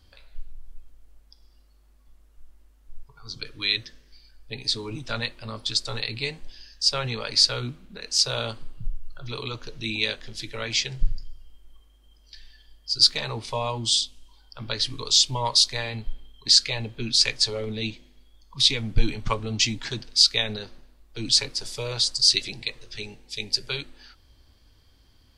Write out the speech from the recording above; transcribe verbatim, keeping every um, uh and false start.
That was a bit weird. I think it's already done it and I've just done it again. So anyway, so let's uh, have a little look at the uh, configuration. So scan all files, and basically we've got a smart scan. We scan the boot sector only. Obviously, you having booting problems, you could scan the boot sector first to see if you can get the thing to boot.